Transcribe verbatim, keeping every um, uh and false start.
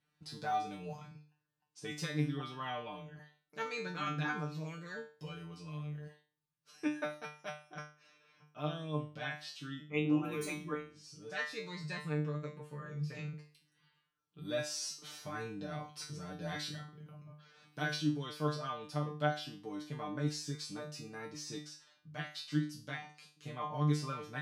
two thousand one. So they technically was around longer. I mean, but not that much longer. But it was longer. um, Backstreet Ain't Boys. Nobody take breaks. Backstreet Boys definitely broke up before N Sync. Let's find out, because I actually I really don't know. Backstreet Boys' first album, titled Backstreet Boys, came out May sixth, nineteen ninety-six. Backstreet's Back came out August eleventh,